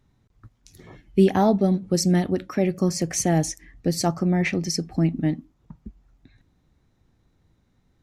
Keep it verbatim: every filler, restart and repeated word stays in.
The album was met with critical success but saw commercial disappointment.